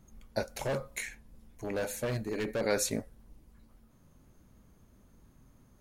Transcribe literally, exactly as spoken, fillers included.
à Truk pour la fin des réparations.